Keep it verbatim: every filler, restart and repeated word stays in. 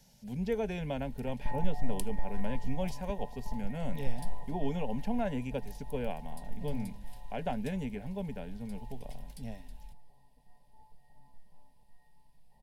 문제가 될 만한 그런 발언이었습니다. 오전 발언. 만약 김건희 사과가 없었으면은 예. 이거 오늘 엄청난 얘기가 됐을 거예요 아마. 이건 음. 말도 안 되는 얘기를 한 겁니다 윤석열 후보가. 예.